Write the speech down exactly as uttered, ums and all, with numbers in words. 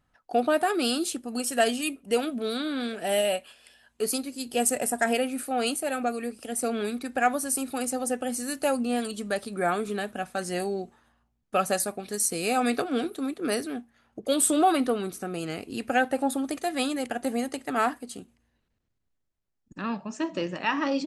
Completamente. Publicidade deu um boom. é, Eu sinto que, que essa, essa carreira de influencer é um bagulho que cresceu muito. E pra você ser influencer, você precisa ter alguém ali de background, né? Pra fazer o processo acontecer. Aumentou muito, muito mesmo. O consumo aumentou muito também, né? E pra ter consumo tem que ter venda. E pra ter venda tem que ter marketing. Não, com certeza. É a raiz